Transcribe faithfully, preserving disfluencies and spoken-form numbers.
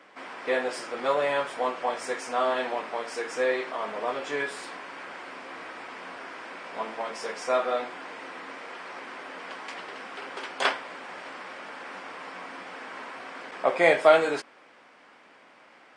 Again, this is the milliamps, one point six nine, one point six eight on the lemon juice, one point six seven, okay, and finally this